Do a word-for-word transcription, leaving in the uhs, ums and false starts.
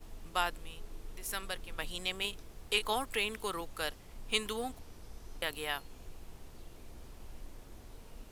بعد میں دسمبر کے مہینے میں ایک اور ٹرین کو روک کر ہندوؤں کو کیا گیا۔